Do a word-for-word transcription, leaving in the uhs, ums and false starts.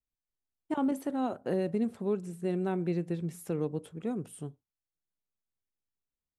Ya mesela e, benim favori dizilerimden biridir Mister Robot'u biliyor musun?